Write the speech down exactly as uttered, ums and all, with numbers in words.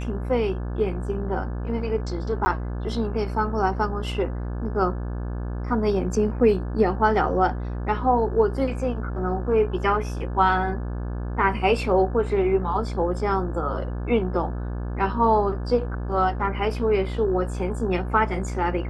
挺费眼睛的，因为那个纸质版就是你可以翻过来翻过去，那个看的眼睛会眼花缭乱。然后我最近可能会比较喜欢打台球或者羽毛球这样的运动，然后这个打台球也是我前几年发展起来的一个